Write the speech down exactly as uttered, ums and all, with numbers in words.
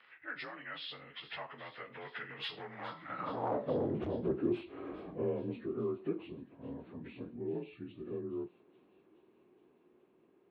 here joining us uh, to talk about that book and give us a little more uh, on the topic is uh, Mister Eric Dixon uh, from Saint Louis. He's the editor of